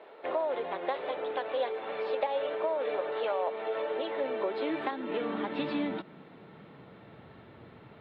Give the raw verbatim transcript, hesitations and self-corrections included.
コール高崎拓也次第コールを起用にふんごじゅうさんびょうはちじゅうきゅう